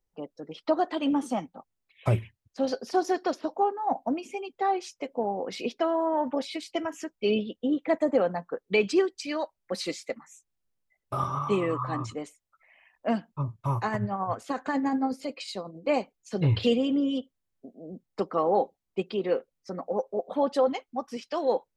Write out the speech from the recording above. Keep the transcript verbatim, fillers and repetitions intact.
ケットで人が足りませんと。はい。そう、そうすると、そこのお店に対して、こう、人を募集してますっていう言い方ではなく、レジ打ちを募集してます。っていう感じです。うん。あの、魚のセクションで、その切り身とかをできる、そのおお包丁ね、持つ人を